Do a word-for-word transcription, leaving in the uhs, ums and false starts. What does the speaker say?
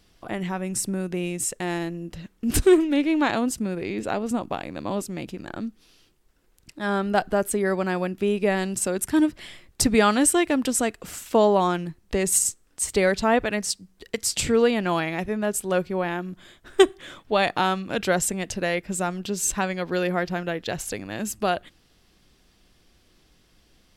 and having smoothies and making my own smoothies. I was not buying them. I was making them. Um, that that's the year when I went vegan. So it's kind of, to be honest, like I'm just like full on this stereotype, and it's it's truly annoying. I think that's low-key why I'm why I'm addressing it today, because I'm just having a really hard time digesting this. But